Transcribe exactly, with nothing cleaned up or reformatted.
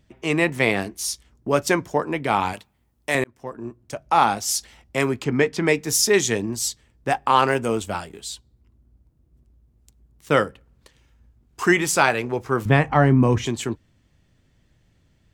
in advance what's important to God and important to us, and we commit to make decisions that honor those values. Third, pre-deciding will prevent our emotions from